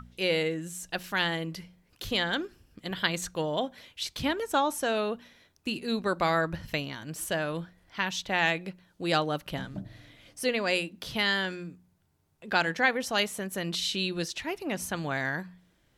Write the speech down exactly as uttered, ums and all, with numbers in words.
is a friend, Kim, in high school. She, Kim is also the Uber Barb fan. So hashtag we all love Kim. So anyway, Kim got her driver's license and she was driving us somewhere.